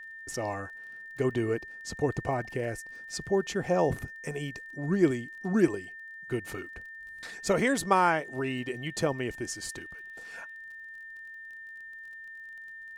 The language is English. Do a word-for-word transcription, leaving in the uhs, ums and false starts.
are. Go do it. Support the podcast. Support your health and eat really, really good food. So here's my read, and you tell me if this is stupid.